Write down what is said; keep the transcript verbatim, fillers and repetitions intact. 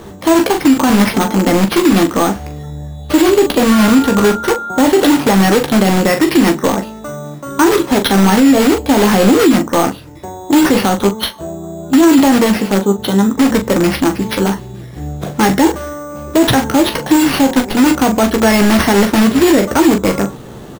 ከርቀት እንኳን መስማት እንደሚችል ይነግረዋል። ትልልቅ የሚሆኑት እግሮቹ በፍጥነት ለመሮጥ እንደሚረዱት ይነግረዋል። አንድ ተጨማሪ ለየት ያለ ኃይልም ይነግረዋል። እንስሳቶች የአንዳንድ እንስሳቶችንም ንግግር መስማት ይችላል። አዳም በጫካ ውስጥ ከእንስሳቶችና ከአባቱ ጋር የሚያሳልፈውን ጊዜ በጣም ወደደው።